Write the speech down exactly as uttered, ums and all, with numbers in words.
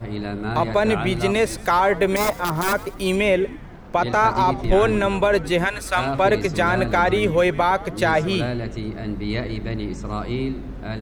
अपन business card में अहाँक email पता आ फोन नंबर जेहन संपर्क जानकारी होयबाक चाही।